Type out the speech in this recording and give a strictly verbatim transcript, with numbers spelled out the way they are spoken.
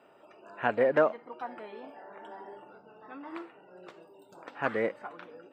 Hadek dok. Hadek.